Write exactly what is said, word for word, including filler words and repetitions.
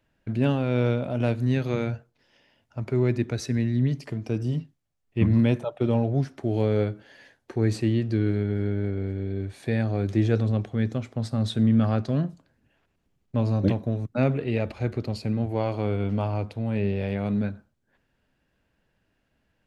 Bien, euh, à l'avenir, euh, un peu ouais, dépasser mes limites, comme tu as dit, et me Mhm. mettre un peu dans le rouge pour, euh, pour essayer de faire euh, déjà dans un premier temps, je pense, un semi-marathon dans un temps Oui. convenable et après potentiellement voir euh, marathon et Ironman.